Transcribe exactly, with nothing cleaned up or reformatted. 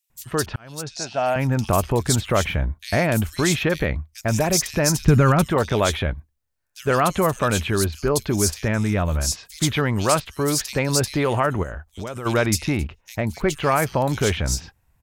For timeless design and thoughtful construction, and free shipping, and that extends to their outdoor collection. Their outdoor furniture is built to withstand the elements, featuring rust-proof stainless steel hardware, weather-ready teak, and quick-dry foam cushions.